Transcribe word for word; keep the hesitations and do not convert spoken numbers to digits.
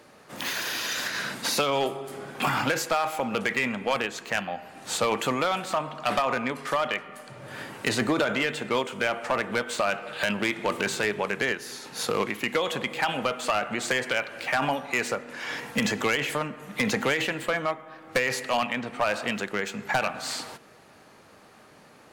So let's start from the beginning. What is Camel? So to learn some about a new product, it's a good idea to go to their product website and read what they say what it is. So if you go to the Camel website, it says that Camel is an integration, integration framework based on enterprise integration patterns.